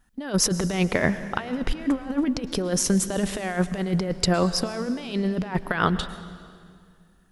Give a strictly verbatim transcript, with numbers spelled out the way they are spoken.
"No," said the banker. "I have appeared rather ridiculous since that affair of Benedetto, so I remain in the background."